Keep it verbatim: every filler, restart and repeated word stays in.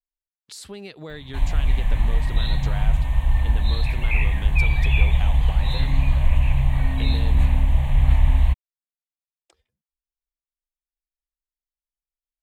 swing it where you're trying to get the most amount of draft and the most amount of momentum to go out by them. And then